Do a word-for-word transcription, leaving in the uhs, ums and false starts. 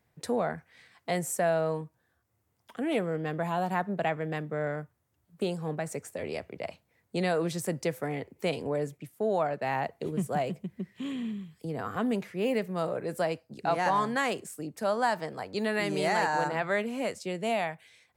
tour. And so I don't even remember how that happened, but I remember being home by six thirty every day. You know, it was just a different thing. Whereas before that, it was like, you know, I'm in creative mode. It's like up yeah. all night, sleep till eleven. Like, you know what I mean? Yeah. Like whenever it hits, you're there.